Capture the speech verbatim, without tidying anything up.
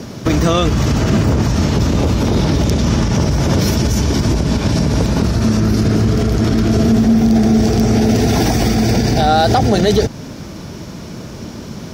Bình thường. À, tóc mình nó dựng